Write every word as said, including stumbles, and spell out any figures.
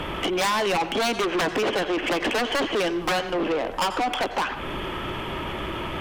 signal et ont bien développé ce réflexe-là. Ça, c'est une bonne nouvelle. En contrepartie,